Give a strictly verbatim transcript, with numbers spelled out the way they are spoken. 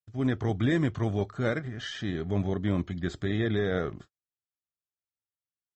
pune probleme, provocări și vom vorbi un pic despre ele.